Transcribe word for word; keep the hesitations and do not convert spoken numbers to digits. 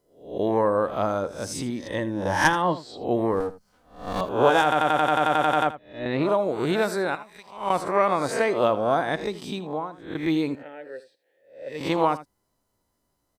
or uh, a seat in the House, or uh, whatever. And he don't. He doesn't. I don't think he wants to run on the state level. I, I think he wants to be in Congress. I think he wants.